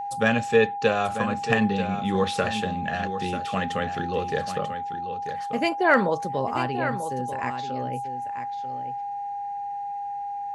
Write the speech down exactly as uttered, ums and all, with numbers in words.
benefit uh, from benefit, attending uh, your session at your the twenty twenty-three Loyalty Expo? I think there are multiple audiences, multiple actually. audiences, actually.